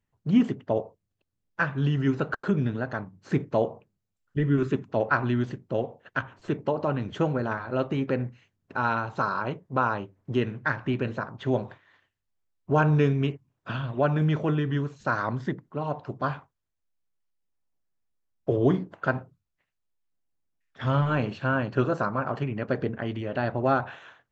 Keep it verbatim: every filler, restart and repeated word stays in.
ยี่สิบโต๊ะอ่ะรีวิวสักครึ่งหนึ่งแล้วกันสิบโต๊ะรีวิวสิบโต๊ะอ่ะรีวิวสิบโต๊ะอ่ะสิบโต๊ะต่อหนึ่งช่วงเวลาเราตีเป็นอ่าสายบ่ายเย็นอ่ะตีเป็นสามช่วงวันหนึ่งมีอ่าวันหนึ่งมีคนรีวิวสามสิบรอบถูกปะโอ้ยกัน ใช่ใช่เธอก็สามารถเอาเทคนิคนี้ไปเป็นไอเดียได้เพราะว่า